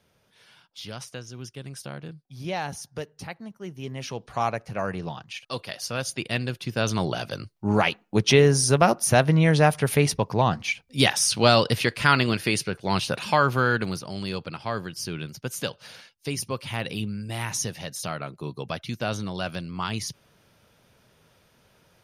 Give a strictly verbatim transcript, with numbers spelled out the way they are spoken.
just as it was getting started? Yes, but technically the initial product had already launched. Okay, so that's the end of two thousand eleven. Right, which is about seven years after Facebook launched. Yes, well, if you're counting when Facebook launched at Harvard and was only open to Harvard students, but still, Facebook had a massive head start on Google. By two thousand eleven, MySpace